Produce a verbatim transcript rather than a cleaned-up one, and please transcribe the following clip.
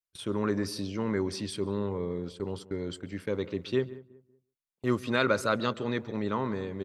selon les décisions, mais aussi selon, heu, selon ce que ce que tu fais avec les pieds et au final, bah, ça a bien tourné pour Milan, mais mais